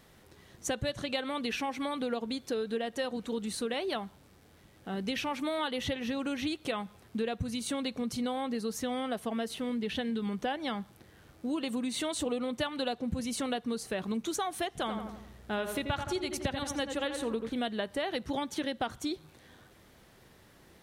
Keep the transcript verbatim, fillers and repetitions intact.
Ça peut être également des changements de l'orbite de la Terre autour du Soleil, euh, des changements à l'échelle géologique de la position des continents, des océans, la formation des chaînes de montagnes, ou l'évolution sur le long terme de la composition de l'atmosphère. Donc tout ça, en fait, euh, fait partie d'expériences naturelles sur le climat de la Terre, et pour en tirer parti,